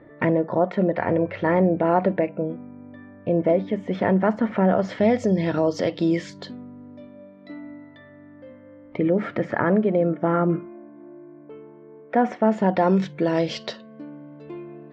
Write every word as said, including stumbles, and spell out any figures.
eine Grotte mit einem kleinen Badebecken, in welches sich ein Wasserfall aus Felsen heraus ergießt. Die Luft ist angenehm warm. Das Wasser dampft leicht.